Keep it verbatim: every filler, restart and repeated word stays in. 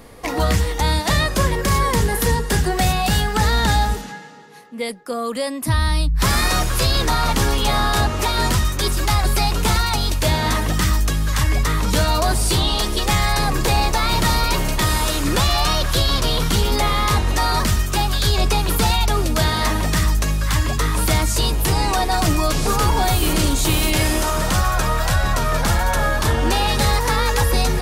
The golden time 始まる予感未知なる世界が常識なんてバイバイ I make it ひらっと手に入れてみせるわ差しつわの我不会允许